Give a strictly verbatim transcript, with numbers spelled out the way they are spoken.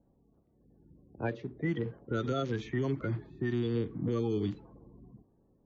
а четыре продажа съемка сиреноголовый.